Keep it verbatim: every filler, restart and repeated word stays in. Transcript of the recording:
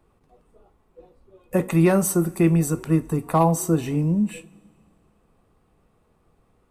A criança de camisa preta e calça jeans